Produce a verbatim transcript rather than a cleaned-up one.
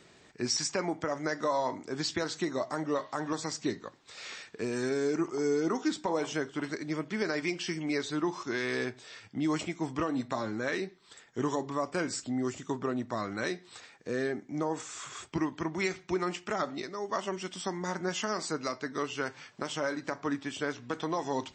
systemu prawnego wyspiarskiego, anglo, anglosaskiego. Ruchy społeczne, których niewątpliwie największym jest ruch miłośników broni palnej, ruch obywatelski miłośników broni palnej, no próbuje wpłynąć prawnie. No uważam, że to są marne szanse, dlatego że nasza elita polityczna jest betonowo odporna